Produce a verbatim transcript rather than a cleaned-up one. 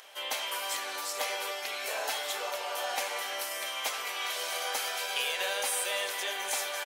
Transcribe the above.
Tuesday would be a joy. In a sentence,